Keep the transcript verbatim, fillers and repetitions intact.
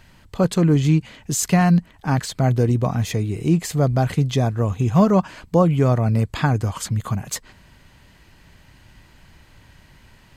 پاتولوژی، اسکن، عکس برداری با اشعه ایکس و برخی جراحی ها را با یارانه پرداخت می کند.